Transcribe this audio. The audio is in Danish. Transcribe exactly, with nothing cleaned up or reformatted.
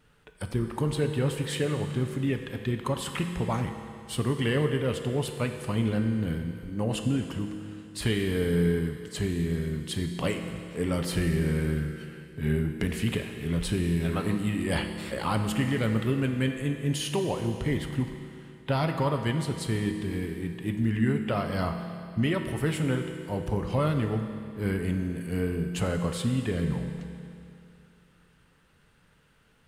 Altså, det er jo et grund til, at de også fik Schellerup. Det er jo fordi, at, at det er et godt skridt på vej. Så du ikke laver det der store spring fra en eller anden øh, norsk middelklub til, øh, til, øh, til Bremen, eller til øh, øh, Benfica, eller til en, ja, ej, måske ikke lidt Real Madrid, men, men en, en stor europæisk klub. Der er det godt at vende sig til et, et, et miljø, der er mere professionelt og på et højere niveau, øh, end øh, tør jeg godt sige, det er i Norge.